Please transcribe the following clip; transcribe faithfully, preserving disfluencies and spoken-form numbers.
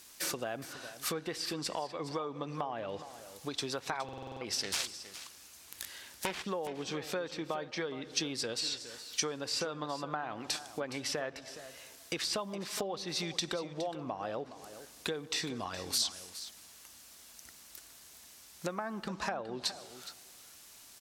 for them for a distance of a Roman mile, which was a thousand paces. This law was referred to by Jesus during the Sermon on the Mount when he said, "If someone forces you to go one mile, go two miles." The man compelled